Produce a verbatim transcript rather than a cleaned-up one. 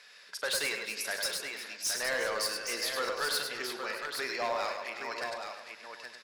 especially in these types of scenarios, is, is for the person who went completely all out, paid no attention.